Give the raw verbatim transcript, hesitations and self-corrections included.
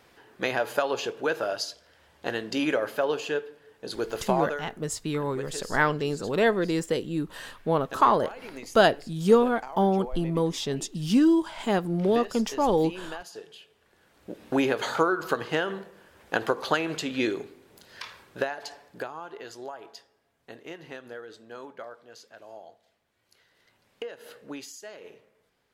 may have fellowship with us, and indeed our fellowship is with the to Father, your atmosphere or your surroundings or whatever it is that you want to call it, but your own emotions. You have more control. This is the message we have heard from him and proclaimed to you, that God is light, and in him there is no darkness at all. If we say